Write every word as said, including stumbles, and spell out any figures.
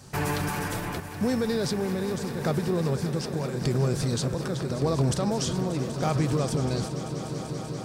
Muy bienvenidas y muy bienvenidos al capítulo novecientos cuarenta y nueve de Ciesa Podcast. ¿Qué tal, Guada? ¿Cómo estamos? Capitulación.